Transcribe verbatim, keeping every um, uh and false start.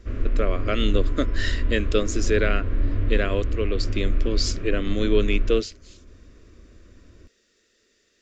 trabajando. Entonces era, era otro, los tiempos eran muy bonitos.